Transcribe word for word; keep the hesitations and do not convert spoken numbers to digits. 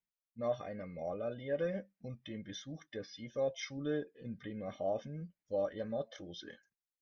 Nach einer Malerlehre und dem Besuch der Seefahrtsschule in Bremerhaven war er Matrose.